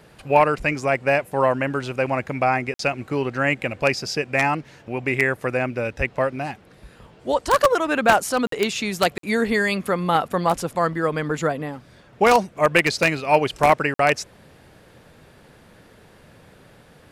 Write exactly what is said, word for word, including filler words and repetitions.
water, things like that for our members if they want to come by and get something cool to drink and a place to sit down. We'll be here for them to take part in that. Well, talk a little bit about some of the issues like that you're hearing from uh, from lots of Farm Bureau members right now. Well, our biggest thing is always property rights.